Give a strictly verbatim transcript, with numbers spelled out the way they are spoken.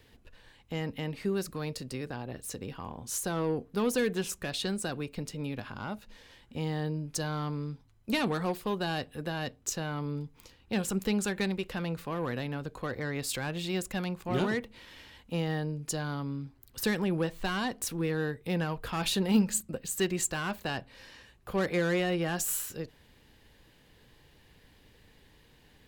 And, and who is going to do that at City Hall? So those are discussions that we continue to have. And, um, yeah, we're hopeful that, that um, you know, some things are going to be coming forward. I know the core area strategy is coming forward. Yeah. And um, certainly with that, we're, you know, cautioning city staff that core area, yes, it,